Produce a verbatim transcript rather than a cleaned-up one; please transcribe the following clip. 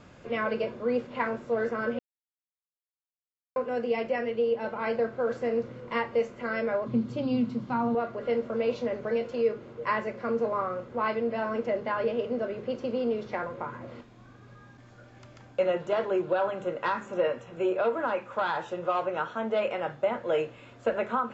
now to get grief counselors on hand. I don't know the identity of either person at this time. I will continue to follow up with information and bring it to you as it comes along. Live in Wellington, Thalia Hayden, W P T V News Channel five. In a deadly Wellington accident, the overnight crash involving a Hyundai and a Bentley sent the complex